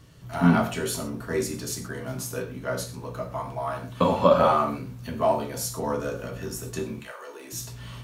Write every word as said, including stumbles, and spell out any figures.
uh, mm. after some crazy disagreements that you guys can look up online, oh, wow. um, involving a score that of his that didn't get released.